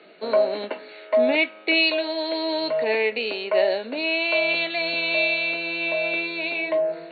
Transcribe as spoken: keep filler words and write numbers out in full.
ಮೆಟ್ಟಿಲು ಕಡಿದ ಮೇಲೆ